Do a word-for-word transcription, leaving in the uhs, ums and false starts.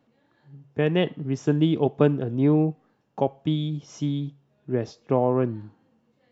Bennett recently opened a new Kopi C restaurant